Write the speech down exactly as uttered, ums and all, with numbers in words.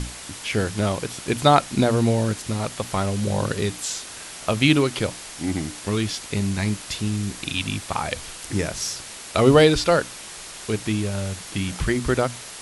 Sure. No, it's it's not Nevermore. It's not The Final More. It's A View to a Kill, mm-hmm. released in nineteen eighty-five. Yes. Are we ready to start with the uh, the pre-production?